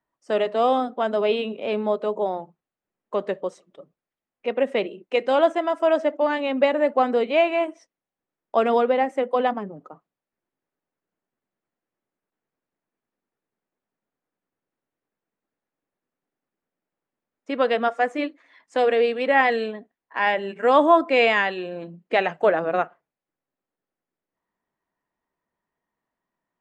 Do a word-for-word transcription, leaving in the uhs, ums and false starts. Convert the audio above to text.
Sobre todo cuando vais en moto con con tu esposito. ¿Qué preferís? ¿Que todos los semáforos se pongan en verde cuando llegues o no volver a hacer cola más nunca? Sí, porque es más fácil sobrevivir al al rojo que al que a las colas, ¿verdad?